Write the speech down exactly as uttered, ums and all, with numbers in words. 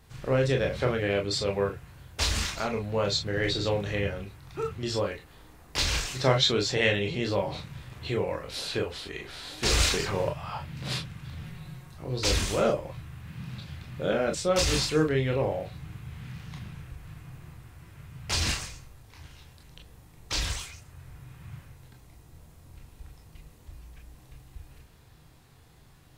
Reminds me of that Family Guy episode where Adam West marries his own hand. He's like, he talks to his hand and he's all, "You are a filthy, filthy whore." I was like, well, that's not disturbing at all.